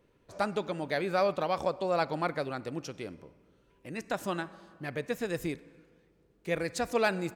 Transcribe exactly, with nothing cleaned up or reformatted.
Tanto como que habéis dado trabajo a toda la comarca durante mucho tiempo. En esta zona me apetece decir que rechazo la amnistía